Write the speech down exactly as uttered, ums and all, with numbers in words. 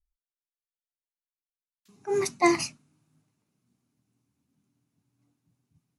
¿Cómo estás?